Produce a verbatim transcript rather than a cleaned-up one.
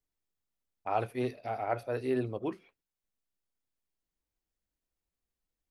عارف إيه ع عارف إيه للمغول؟